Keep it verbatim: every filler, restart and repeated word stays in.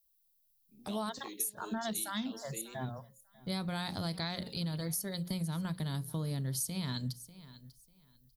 Well, I'm not, I'm not a scientist though. Yeah, but I like I, you know, there's certain things I'm not gonna fully understand.